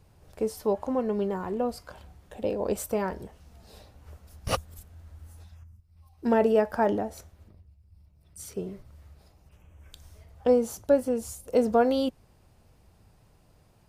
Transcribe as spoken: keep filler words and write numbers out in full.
que estuvo como nominada al Oscar, creo, este año. María Callas, sí. Es, pues es, es bonito.